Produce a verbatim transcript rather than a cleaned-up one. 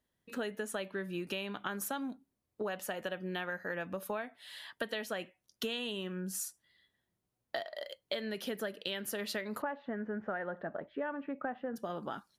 played this like review game on some website that I've never heard of before, but there's like games uh, and the kids like answer certain questions. And so I looked up like geometry questions, blah, blah, blah.